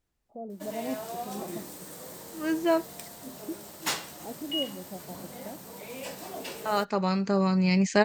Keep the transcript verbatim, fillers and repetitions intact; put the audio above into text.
خالص بلا نفس كلها. بالظبط. اكيد هي صح. اه طبعا طبعا يعني صراحة